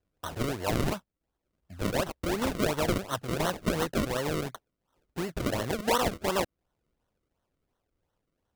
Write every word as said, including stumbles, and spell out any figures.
அது அம்மா buat ini bolong atau mati itu bolong itu bolong bolong bolong